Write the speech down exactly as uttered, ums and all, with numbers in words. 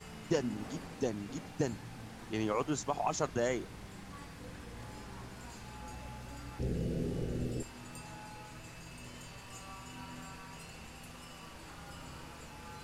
جدا جدا جدا، يعني يقعدوا يسبحوا عشر دقايق.